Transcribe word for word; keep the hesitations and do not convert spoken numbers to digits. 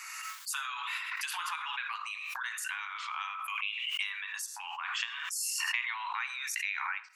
So just want to talk a little bit about the importance of uh, voting in municipal elections. And y'all, I use A I